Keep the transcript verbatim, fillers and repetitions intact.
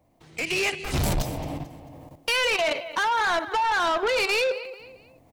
Idiot! Idiot! Ah, bah oui!